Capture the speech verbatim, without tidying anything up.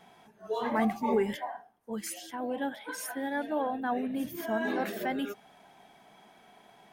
Mae'n hwyr, oes llawer o rhestr ar ôl na wnaethon ni orffen eithaf.